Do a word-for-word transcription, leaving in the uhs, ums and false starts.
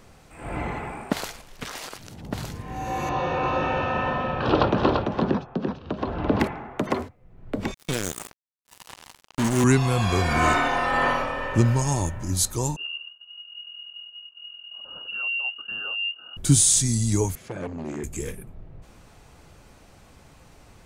Remember me. The mob is gone. To see your family again.